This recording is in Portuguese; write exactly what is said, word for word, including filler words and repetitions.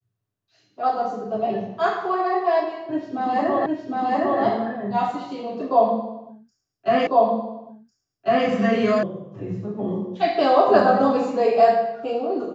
Eu adoro saber também. Ah, foi verdade. Não era, não era, né? Eu assisti, muito bom. Muito bom. É esse daí, ó. Esse foi bom. É que tem outra, tá? Não, esse daí é, tem um.